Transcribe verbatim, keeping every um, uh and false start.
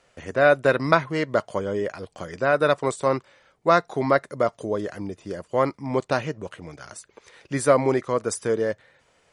هدایت در محو بقایای القاعده در افغانستان و کمک به قوای امنیتی افغان متحد باقی مانده است. لیزا مونیکا دستور